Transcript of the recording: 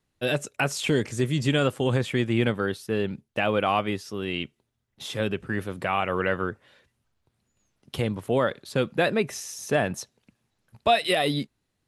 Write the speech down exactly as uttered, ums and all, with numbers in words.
That's that's true, because if you do know the full history of the universe, then that would obviously show the proof of God or whatever came before it. So that makes sense. But yeah, you,